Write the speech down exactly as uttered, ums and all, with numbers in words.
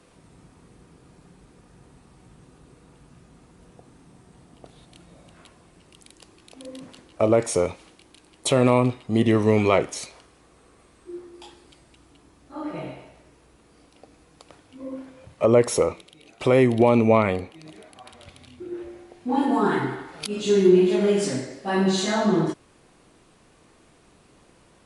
Alexa, turn on media room lights. Okay. Alexa, play One Wine. One Wine, featuring Major Lazer by Michelle Monte.